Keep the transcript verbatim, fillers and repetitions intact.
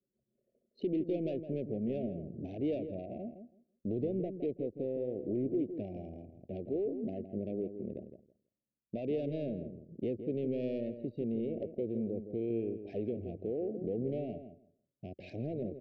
십일 절 말씀에 보면 마리아가 무덤 밖에 서서 울고 있다라고 말씀을 하고 있습니다. 마리아는 예수님의 시신이 없어진 것을 발견하고 너무나 당하는,